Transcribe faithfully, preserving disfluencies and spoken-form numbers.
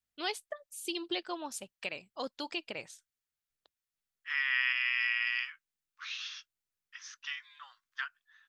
No es tan simple como se cree. ¿O tú qué crees? Eh, es que no, ya.